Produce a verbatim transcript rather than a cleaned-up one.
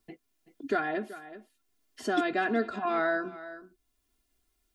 drive. So I got in her car.